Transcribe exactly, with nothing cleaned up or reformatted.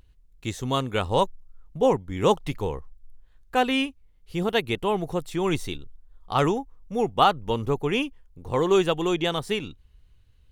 কিছুমান গ্ৰাহক বৰ বিৰক্তিকৰ। কালি সিহঁতে গে'টৰ মুখত চিঞৰিছিল আৰু মোৰ বাট বন্ধ কৰি ঘৰলৈ যাবলৈ দিয়া নাছিল।